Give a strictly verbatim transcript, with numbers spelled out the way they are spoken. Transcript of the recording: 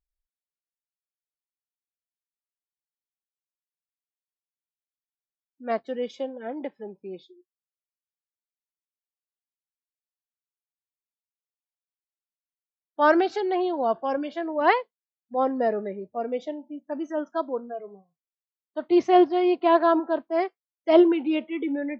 Maturation and differentiation. Formation नहीं हुआ, formation हुआ है बोन मैरो में ही। फॉर्मेशन सभी सेल्स का बोन मैरो में है। तो टी सेल्स जो ये क्या काम करते हैं, सेल मीडिएटेड इम्यूनिटी